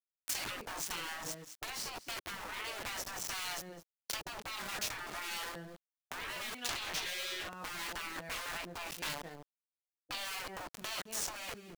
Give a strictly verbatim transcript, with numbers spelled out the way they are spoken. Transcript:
taking buses, using people, running businesses, taking care of our children, running a country, or their occupation. And that's